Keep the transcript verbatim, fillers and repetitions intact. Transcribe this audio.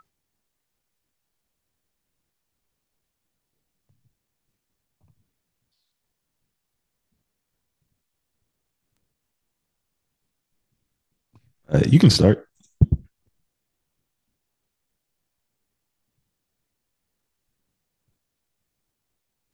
Uh, you can start.